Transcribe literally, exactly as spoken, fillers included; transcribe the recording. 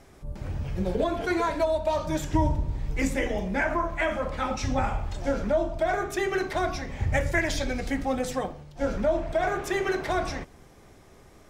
And the one thing I know about this group is they will never, ever count you out. There's no better team in the country at finishing than the people in this room. There's no better team in the country.